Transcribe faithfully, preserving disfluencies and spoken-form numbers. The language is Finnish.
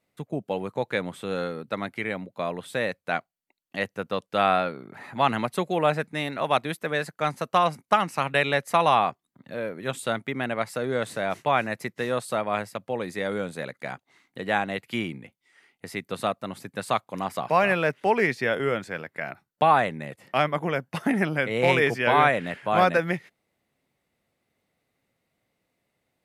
sukupolvikokemus tämän kirjan mukaan ollut se, että, että tota, vanhemmat sukulaiset niin ovat ystäviensä kanssa taas tanssahdelleet salaa jossain pimenevässä yössä ja paineet sitten jossain vaiheessa poliisia yön selkää ja jääneet kiinni. Ja sitten on saattanut sitten sakko nasahtaa. Painelleet poliisia yön selkään? Paineet. Ai mä kuulen painelleet Ei, poliisia. Ei kun paineet, paineet.